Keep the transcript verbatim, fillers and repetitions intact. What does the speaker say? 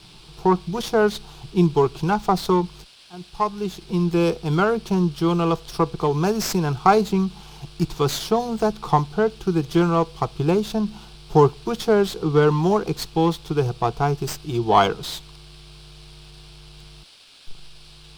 pork butchers in Burkina Faso and published in the American Journal of Tropical Medicine and Hygiene, it was shown that compared to the general population, pork butchers were more exposed to the hepatitis E virus.